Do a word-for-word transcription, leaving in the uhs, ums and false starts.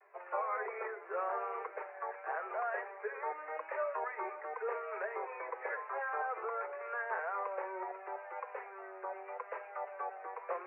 Party's on, and I think you'll reach the major havoc now.